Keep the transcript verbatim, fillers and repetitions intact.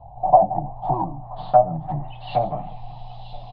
twenty-two seventy-seven.